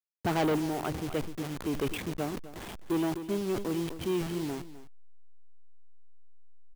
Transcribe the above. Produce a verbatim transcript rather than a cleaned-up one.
Parallèlement à ses activités d'écrivain, il enseigne au lycée Vimont.